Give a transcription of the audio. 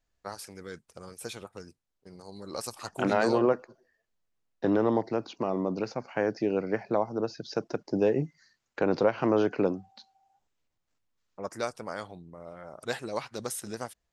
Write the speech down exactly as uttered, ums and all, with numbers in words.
راح سندباد، انا ما انساش الرحله دي، ان هم للاسف حكوا لي انا ان عايز هو. اقول لك ان انا ما طلعتش مع المدرسة في حياتي غير رحلة واحدة بس في ستة ابتدائي، كانت رايحة ماجيك لاند. انا طلعت معاهم آه، رحله واحده بس اللي